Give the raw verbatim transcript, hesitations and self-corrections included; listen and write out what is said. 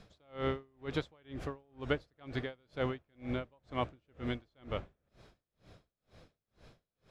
So we're just waiting for all the bits to come together so we can uh, box them up and ship them in December.